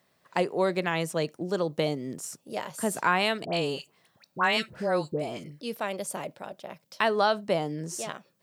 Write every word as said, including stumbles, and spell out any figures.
I organize like little bins. Yes. Because I am a, I am pro bin. You find a side project. I love bins. Yeah.